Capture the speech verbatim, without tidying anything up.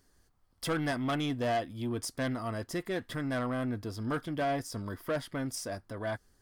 turn that money that you would spend on a ticket, turn that around into some merchandise, some refreshments at the rack